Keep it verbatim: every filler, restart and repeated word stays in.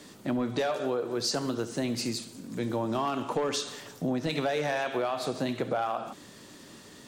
And we've dealt with, with some of the things he's been going on. Of course, when we think of Ahab, we also think about